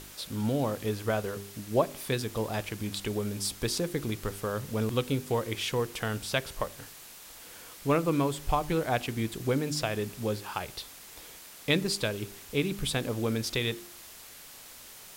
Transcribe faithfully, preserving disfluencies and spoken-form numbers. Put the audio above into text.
more is rather what physical attributes do women specifically prefer when looking for a short-term sex partner. One of the most popular attributes women cited was height. In the study, eighty percent of women stated